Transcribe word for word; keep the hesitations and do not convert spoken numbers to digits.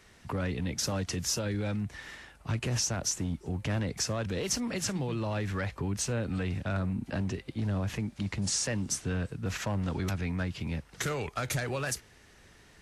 great and excited. So um, I guess that's the organic side of it. It's a, it's a more live record, certainly, um, and it, you know, I think you can sense the the fun that we were having making it. Cool. Okay. Well, let's